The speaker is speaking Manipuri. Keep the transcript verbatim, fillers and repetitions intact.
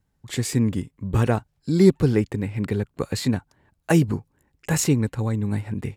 ꯆꯠꯊꯣꯛ-ꯆꯠꯁꯤꯟꯒꯤ ꯚꯔꯥ ꯂꯦꯞꯄ ꯂꯩꯇꯅ ꯍꯦꯟꯒꯠꯂꯛꯄ ꯑꯁꯤꯅ ꯑꯩꯕꯨ ꯇꯁꯦꯡꯅ ꯊꯋꯥꯏ ꯅꯨꯡꯉꯥꯏꯍꯟꯗꯦ꯫